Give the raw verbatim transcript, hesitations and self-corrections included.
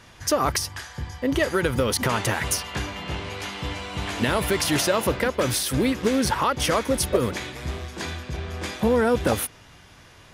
socks, and get rid of those contacts. Now fix yourself a cup of Sweet Lou's hot chocolate spoon. Pour out the